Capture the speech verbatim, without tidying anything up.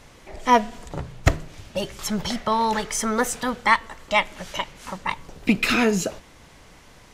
I've baked some people, make some list of that again. Okay, all right. Because